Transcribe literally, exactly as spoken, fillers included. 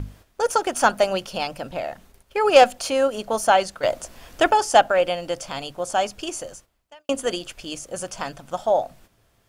Let's look at something we can compare. Here we have two equal-sized grids. They're both separated into ten equal-sized pieces. That means that each piece is a tenth of the whole.